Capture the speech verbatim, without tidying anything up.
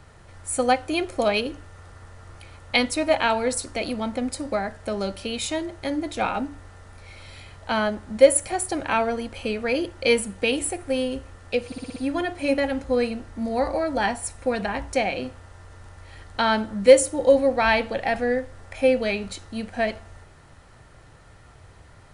Select the employee, enter the hours that you want them to work, the location, and the job. Um, this custom hourly pay rate is basically if you want to pay that employee more or less for that day, um, this will override whatever pay wage you put